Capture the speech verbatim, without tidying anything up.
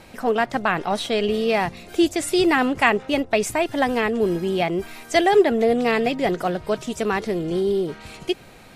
ของรัฐบาลออสเตรเลียที่จะชี้นําการเปลี่ยนไปใช้พลังงานหมุนเวียนจะเริ่มดําเนินงานในเดือนกรกฎาคมที่จะมาถึงนี้